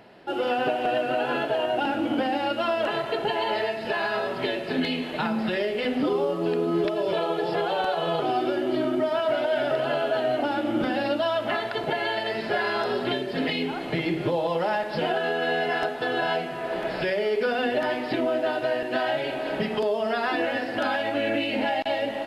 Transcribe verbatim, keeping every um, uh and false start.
Before I turn out the light, say goodnight to another night. Before I rest my weary head.